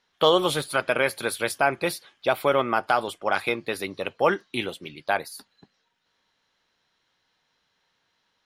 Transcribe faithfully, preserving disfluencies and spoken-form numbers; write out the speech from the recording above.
Todos los extraterrestres restantes ya fueron matados por agentes de Interpol y los militares.